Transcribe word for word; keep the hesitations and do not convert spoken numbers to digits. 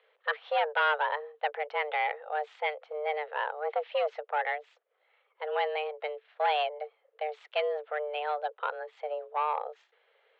Achiababa, the pretender, was sent to Nineveh with a few supporters, and when they had been flayed, their skins were nailed upon the city walls.